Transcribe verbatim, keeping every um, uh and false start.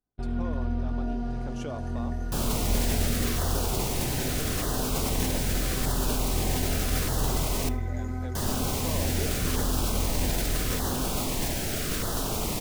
hörn där man inte kan köpa.